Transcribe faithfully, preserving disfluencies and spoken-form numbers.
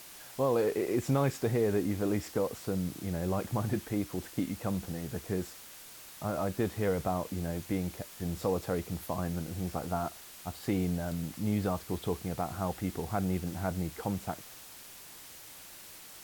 Well, it, it's nice to hear that you've at least got some, you know, like-minded people to keep you company, because I, I did hear about, you know, being kept in solitary confinement and things like that. I've seen um, news articles talking about how people hadn't even had any contact